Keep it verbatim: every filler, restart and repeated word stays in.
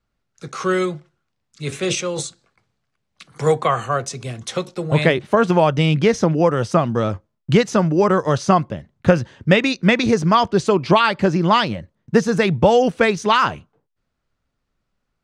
the crew, the officials, broke our hearts again, took the win. Okay, first of all, Dean, get some water or something, bro. Get some water or something. Because maybe, maybe his mouth is so dry because he's lying. This is a bold-faced lie.